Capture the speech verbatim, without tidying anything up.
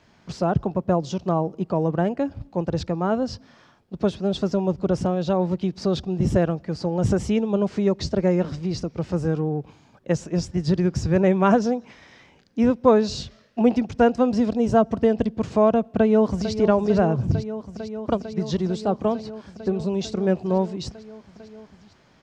reforçar com papel de jornal e cola branca, com três camadas. Depois podemos fazer uma decoração. Eu já houve aqui pessoas que me disseram que eu sou um assassino, mas não fui eu que estraguei a revista para fazer o, esse, esse digerido que se vê na imagem. E depois, muito importante, vamos envernizar por dentro e por fora para ele resistir à umidade. Pronto, o digerido está pronto. Temos um instrumento novo. Isto